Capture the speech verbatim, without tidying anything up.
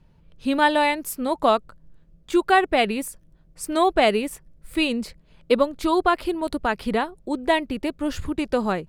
Himalayan snowcock, chukar প্যারিজ, snow প্যারিজ, Finch এবং চৌ পাখির মতো পাখিরা উদ্যানটিতে প্রস্ফুটিত হয়।